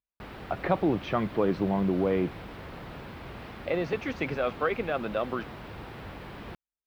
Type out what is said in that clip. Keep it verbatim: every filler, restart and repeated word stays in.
a couple of chunk plays along the way. And it's interesting because I was breaking down the numbers